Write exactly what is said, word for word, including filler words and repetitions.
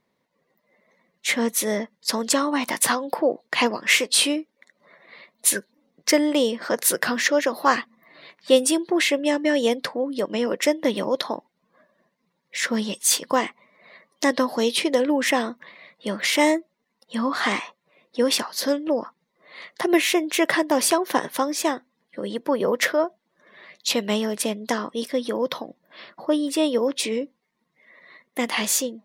车子从郊外的仓库开往市区，子珍丽和子康说着话，眼睛不时瞄瞄沿途有没有真的邮筒。说也奇怪，那段回去的路上有山有海有小村落，他们甚至看到相反方向有一部邮车，却没有见到一个邮筒或一间邮局。那台信